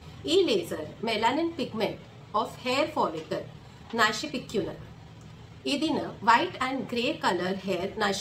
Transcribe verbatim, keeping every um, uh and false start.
E-laser melanin pigment of hair follicle nascipiculum. ഇതിന് white and grey colour hair